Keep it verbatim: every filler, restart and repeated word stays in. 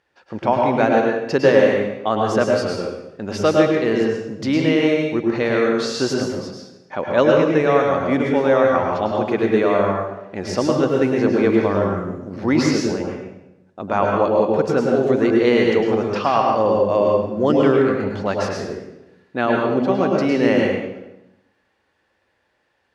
from talking about it today on this episode. And the subject is D N A repair systems. How elegant they are, how beautiful they are, how complicated they are, and some of the things that we have learned recently about what, what puts them over the edge, over the top of, of wonder and complexity. Now, when we talk about D N A,